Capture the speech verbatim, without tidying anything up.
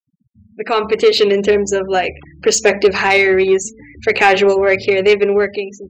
the competition in terms of like prospective hirees for casual work here. They've been working since